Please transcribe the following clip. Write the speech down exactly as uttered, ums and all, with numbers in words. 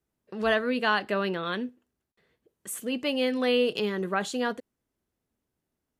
whatever we got going on. Sleeping in late and rushing out the